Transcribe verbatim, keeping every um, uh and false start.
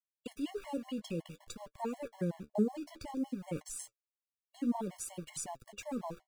If you had me take it to a private room only to tell me this, you might have saved yourself the trouble.